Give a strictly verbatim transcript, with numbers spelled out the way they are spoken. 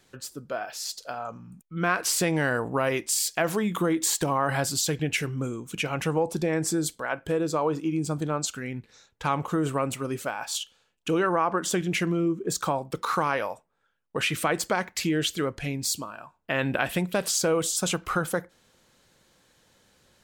It's the best. Um, Matt Singer writes, every great star has a signature move. John Travolta dances. Brad Pitt is always eating something on screen. Tom Cruise runs really fast. Julia Roberts' signature move is called the Cryal, where she fights back tears through a pained smile. And I think that's so such a perfect